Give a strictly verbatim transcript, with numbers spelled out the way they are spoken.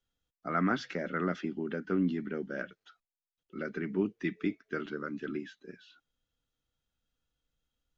A la mà esquerra la figura té un llibre obert, l'atribut típic dels evangelistes.